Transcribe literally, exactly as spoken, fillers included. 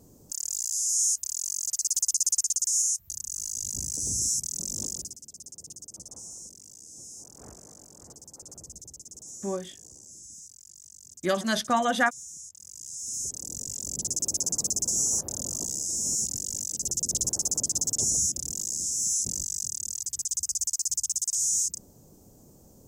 Pois. E eles na escola já